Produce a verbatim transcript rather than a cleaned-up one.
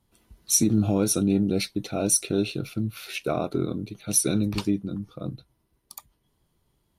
Sieben Häuser neben der Spitalskirche, fünf Stadel und die Kaserne gerieten in Brand.